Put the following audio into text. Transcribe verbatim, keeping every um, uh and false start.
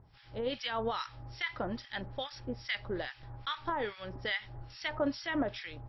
Eidawa, second and fourth is secular. Upper Irunse, second cemetery.